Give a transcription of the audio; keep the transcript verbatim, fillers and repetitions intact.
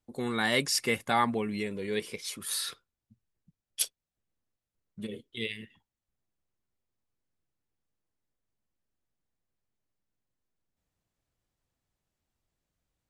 con la ex que estaban volviendo. Yo dije, chus. Yo dije,